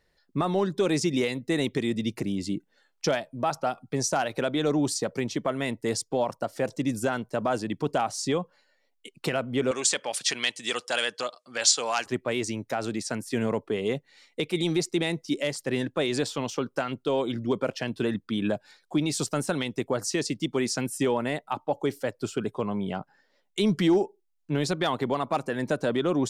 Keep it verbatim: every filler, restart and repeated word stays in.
ma molto resiliente nei periodi di crisi. Cioè basta pensare che la Bielorussia principalmente esporta fertilizzante a base di potassio, che la Bielorussia può facilmente dirottare verso altri paesi in caso di sanzioni europee, e che gli investimenti esteri nel paese sono soltanto il due per cento del P I L, quindi sostanzialmente qualsiasi tipo di sanzione ha poco effetto sull'economia. In più noi sappiamo che buona parte delle entrate della Bielorussia